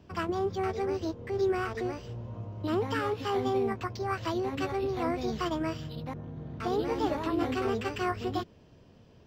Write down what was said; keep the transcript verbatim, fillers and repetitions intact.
画面上部にびっくりマーク。ランターンさん連の時は左右下部に表示されます。全部出るとなかなかカオスで。